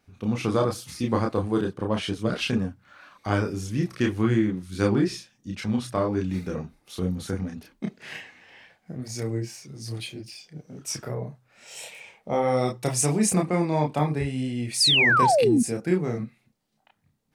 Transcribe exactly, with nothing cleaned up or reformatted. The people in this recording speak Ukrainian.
Тому що зараз всі багато говорять про ваші звершення, а звідки ви взялись і чому стали лідером в своєму сегменті? Взялись, звучить цікаво. Та взялись, напевно, там, де і всі волонтерські ініціативи.